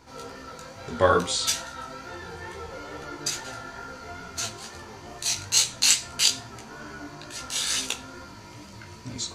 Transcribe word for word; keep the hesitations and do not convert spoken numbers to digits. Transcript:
the barbs.